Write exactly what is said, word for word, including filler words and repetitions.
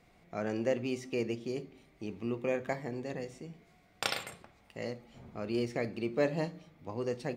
और अंदर भी इसके देखिए ये ब्लू कलर का है अंदर ऐसे। खैर, और ये इसका ग्रिपर है, बहुत अच्छा